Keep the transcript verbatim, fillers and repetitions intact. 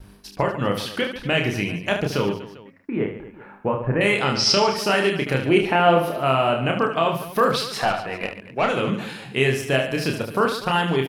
partner of Script Magazine, episode sixty-eight. Well, today I'm so excited because we have a number of firsts happening. One of them is that this is the first time we've